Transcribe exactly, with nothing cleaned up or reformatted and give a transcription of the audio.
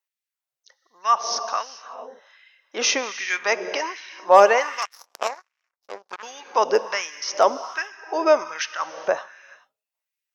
Vaskan. I Sjugrudbekken var det en vaskan som drog både beinstampe og vømmerstampe.